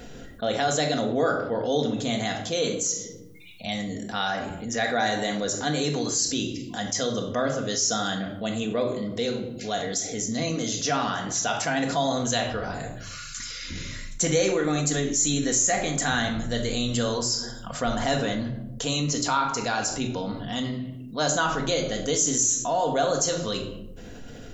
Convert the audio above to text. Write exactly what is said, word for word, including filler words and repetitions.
Like, how's that going to work? We're old and we can't have kids. And uh, Zechariah then was unable to speak until the birth of his son, when he wrote in big letters, his name is John. Stop trying to call him Zechariah. Today we're going to see the second time that the angels from heaven came to talk to God's people. And let's not forget that this is all relatively